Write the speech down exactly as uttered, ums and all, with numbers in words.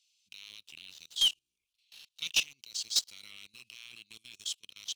dávat realizaci. Kačenka se starala, nedáli nový hospodář